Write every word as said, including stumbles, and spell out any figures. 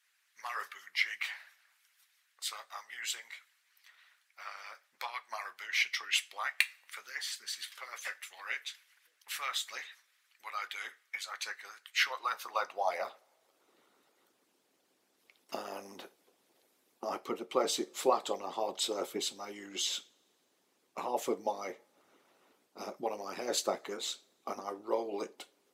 marabou jig. So I'm using uh, barred marabou chartreuse black for this. This is perfect for it. Firstly, what I do is I take a short length of lead wire and I put it, place it flat on a hard surface, and I use half of my uh, one of my hair stackers and I roll it